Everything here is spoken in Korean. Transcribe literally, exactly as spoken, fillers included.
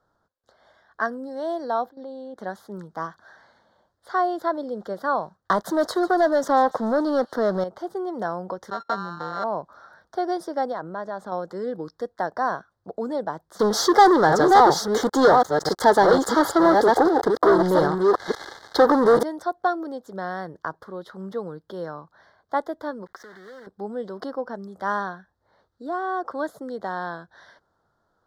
악뮤의 러블리 들었습니다. 사이삼일님께서 아침에 출근하면서 굿모닝 에프엠에 태진님 나온 거 들었었는데요. 퇴근 시간이 안 맞아서 늘 못 듣다가 오늘 마침 시간이 맞아서 드디어 주차장에 차 세워두고 듣고 있네요. 조금 늦은 첫 방문이지만 앞으로 종종 올게요. 따뜻한 목소리에 몸을 녹이고 갑니다. 이야, 고맙습니다.